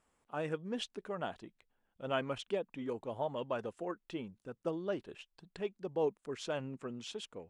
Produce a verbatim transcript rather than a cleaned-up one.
I have missed the Carnatic, and I must get to Yokohama by the fourteenth at the latest to take the boat for San Francisco.